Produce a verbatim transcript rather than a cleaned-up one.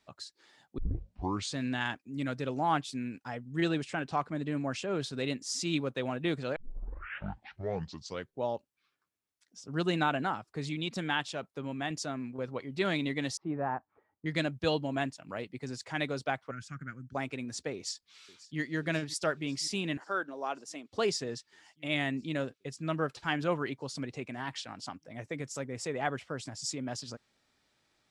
person that, you know, did a launch, and I really was trying to talk them into doing more shows, so they didn't see what they want to do, because like, once it's like, well, it's really not enough, because you need to match up the momentum with what you're doing, and you're going to see that you're going to build momentum, right? Because it kind of goes back to what I was talking about with blanketing the space. You're, you're going to start being seen and heard in a lot of the same places. And, you know, it's number of times over equals somebody taking action on something. I think it's like they say the average person has to see a message like